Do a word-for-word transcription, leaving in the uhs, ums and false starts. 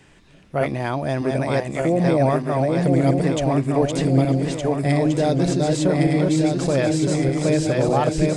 right now, and we're going to add four more coming up in twenty fourteen. And uh, this is a certain university class. This is a class of a lot of people.